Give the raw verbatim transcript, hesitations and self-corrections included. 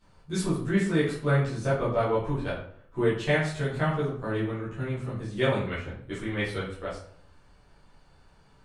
This was briefly explained to Zeppa by Wapoota, who had chanced to encounter the party when returning from his yelling mission, if we may so express it.